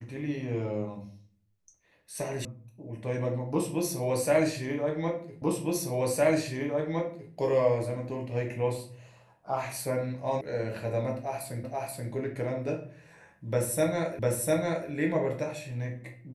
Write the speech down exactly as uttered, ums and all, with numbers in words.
قلت لي آه، الساحل الشرير والطيب اجمد. بص بص هو الساحل الشرير اجمد. بص بص هو الساحل الشرير اجمد. القرى زي ما انت قلت هاي كلاس، احسن آه، خدمات احسن احسن كل الكلام ده. بس انا بس انا ليه ما برتاحش هناك؟